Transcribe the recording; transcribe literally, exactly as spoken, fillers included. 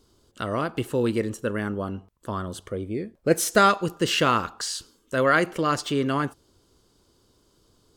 All right, before we get into the round one finals preview, let's start with the Sharks. They were eighth last year, ninth.